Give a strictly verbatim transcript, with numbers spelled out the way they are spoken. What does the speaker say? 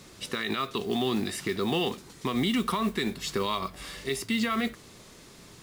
いきたいなと思うんですけども、まあ、見る観点としては エスピー ジャーメック